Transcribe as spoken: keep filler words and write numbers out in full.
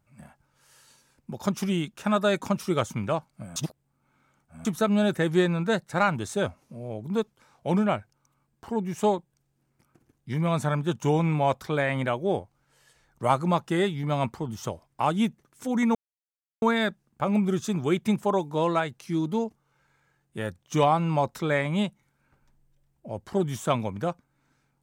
네. 뭐 컨츄리 캐나다의 컨츄리 같습니다. 네. 십삼 년에 데뷔했는데 잘 안 됐어요. 어, 근데 어느 날 프로듀서 유명한 사람이죠. 존 머틀랭이라고 락 음악계의 유명한 프로듀서. 아, 이 포리노의 방금 들으신 Waiting for a Girl Like You도 예, 존 머틀랭이 어, 프로듀서한 겁니다.